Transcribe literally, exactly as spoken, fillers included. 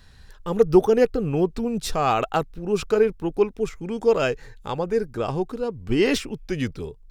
আমরা দোকানে একটা নতুন ছাড় আর পুরস্কারের প্রকল্প শুরু করায় আমাদের গ্রাহকরা বেশ উত্তেজিত।